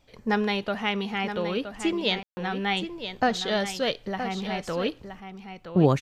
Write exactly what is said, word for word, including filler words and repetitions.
Năm nay tôi hai mươi hai tuổi. Chín niên năm nay hai mươi hai tuổi là hai mươi hai tuổi.